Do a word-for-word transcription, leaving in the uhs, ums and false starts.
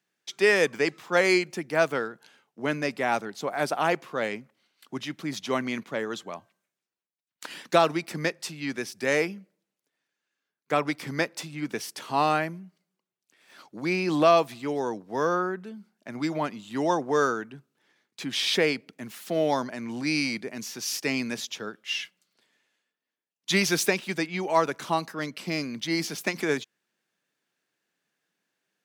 did. They prayed together when they gathered. So as I pray, would you please join me in prayer as well? God, we commit to you this day. God, we commit to you this time. We love your word, and we want your word to shape and form and lead and sustain this church. Jesus, thank you that you are the conquering King. Jesus, thank you that